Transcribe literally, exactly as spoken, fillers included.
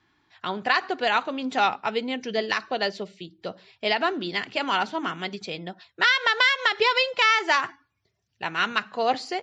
A un tratto però cominciò a venir giù dell'acqua dal soffitto e la bambina chiamò la sua mamma dicendo: «Mamma, mamma, piove in casa!» La mamma accorse